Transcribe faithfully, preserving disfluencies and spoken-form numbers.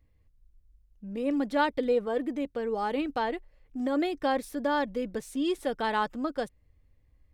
में मझाटले वर्ग दे परोआरें पर नमें कर सुधार दे बसीह् सकारात्मक असर